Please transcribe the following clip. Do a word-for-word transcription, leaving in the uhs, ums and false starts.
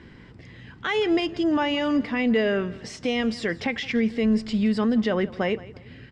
I am making my own kind of stamps or textury things to use on the jelly plate.